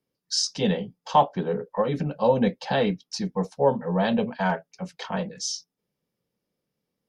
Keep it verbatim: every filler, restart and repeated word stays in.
skinny, popular, or even own a cave to perform a random act of kindness.